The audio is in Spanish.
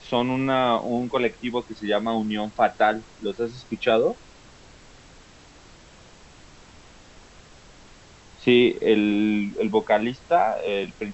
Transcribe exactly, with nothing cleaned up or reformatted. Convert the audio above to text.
son una, un colectivo que se llama Unión Fatal. ¿Los has escuchado? Sí, el, el vocalista, el